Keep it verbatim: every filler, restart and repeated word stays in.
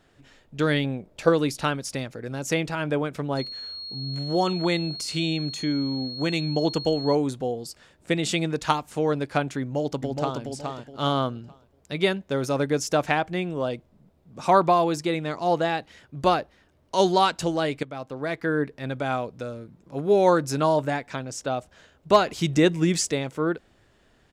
during Turley's time at Stanford. In that same time, they went from like one win team to winning multiple Rose Bowls, finishing in the top four in the country multiple, multiple times. times. Um, again, there was other good stuff happening, like Harbaugh was getting there, all that, but a lot to like about the record and about the awards and all of that kind of stuff. But he did leave Stanford